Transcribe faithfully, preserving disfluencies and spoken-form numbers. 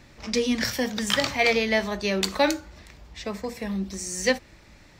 جايين خفاف بزاف على لي لافغ ديالكم. شوفوا فيهم بزاف